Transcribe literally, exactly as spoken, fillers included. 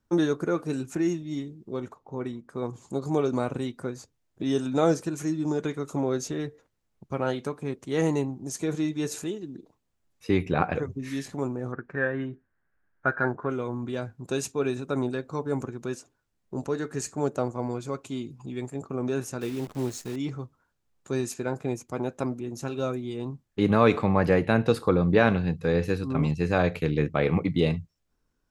Yo creo que el frisbee o el cocorico son como los más ricos. Y el, no, es que el frisbee es muy rico como ese panadito que tienen. Es que frisbee es frisbee. Sí, Pero claro. frisbee es como el mejor que hay acá en Colombia. Entonces por eso también le copian, porque pues un pollo que es como tan famoso aquí y ven que en Colombia le sale bien como usted dijo, pues esperan que en España también salga bien. Y no, y como allá hay tantos colombianos, entonces eso Mm. también se sabe que les va a ir muy bien.